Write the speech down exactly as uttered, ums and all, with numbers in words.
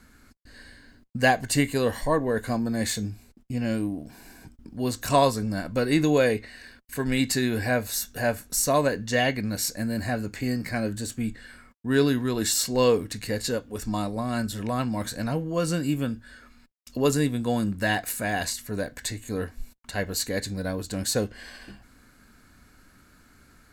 that particular hardware combination, you know, was causing that. But either way, for me to have have saw that jaggedness and then have the pen kind of just be really, really slow to catch up with my lines or line marks, and I wasn't even wasn't even going that fast for that particular type of sketching that I was doing. So